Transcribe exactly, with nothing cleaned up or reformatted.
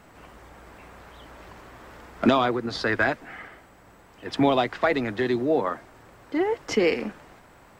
No, I wouldn't say that. It's more like fighting a dirty war. Dirty?